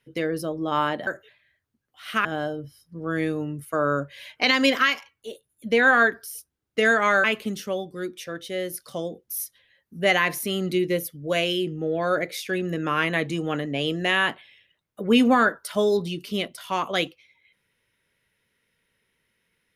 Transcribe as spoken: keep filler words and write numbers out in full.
There's a lot of room for, and I mean, I, it, there are, there are high control group churches, cults that I've seen do this way more extreme than mine. I do want to name that. We weren't told you can't talk, like,